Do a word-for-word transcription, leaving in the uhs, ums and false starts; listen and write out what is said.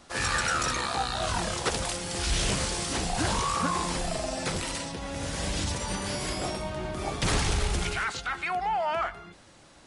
Just a few more.